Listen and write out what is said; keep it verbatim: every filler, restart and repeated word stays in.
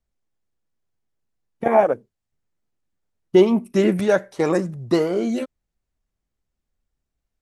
Cara, quem teve aquela ideia